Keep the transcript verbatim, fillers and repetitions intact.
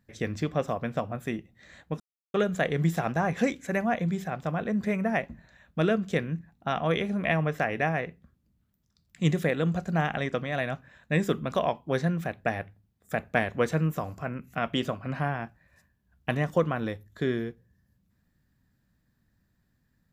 เขียนชื่อพศเป็นสองพันสี่มันก็เริ่มใส่ เอ็ม พี สาม ได้เฮ้ยแสดงว่า เอ็ม พี สาม สามารถเล่นเพลงได้มาเริ่มเขียนอ่าเอา เอ็กซ์ เอ็ม แอล มาใส่ได้อินเทอร์เฟซเริ่มพัฒนาอะไรต่อมีอะไรเนาะในที่สุดมันก็ออกเวอร์ชันแฟลชแปดแฟลชแปดเวอร์ชันสองพันอ่าปีสองพันห้าอันนี้โคตรมันเลยคือ